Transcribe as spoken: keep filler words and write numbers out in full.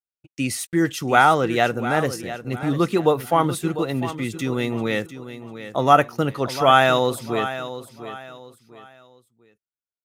the spirituality out of the medicine. And if you look at what pharmaceutical industry is doing with a lot of clinical trials, with